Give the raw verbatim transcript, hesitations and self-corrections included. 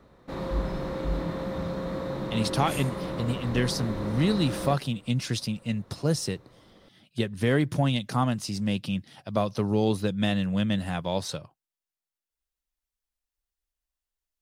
And he's talking, and, and there's some really fucking interesting, implicit, yet very poignant comments he's making about the roles that men and women have also.